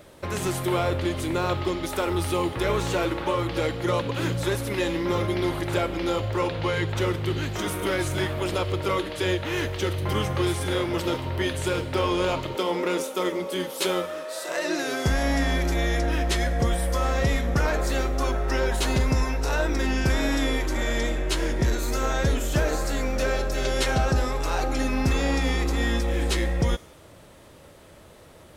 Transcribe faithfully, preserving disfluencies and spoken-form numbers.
Застой лейтенант, он без тормозов, делаешь любовь до гроба. Жести мне немного, ну хотя бы на пробу. К черту чувства, если их можно потрогать. Эй, к черту дружбу, если ее можно купить за доллар, а потом расторгнуть и все.